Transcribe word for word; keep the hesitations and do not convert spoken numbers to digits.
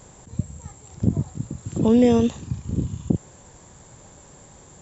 умен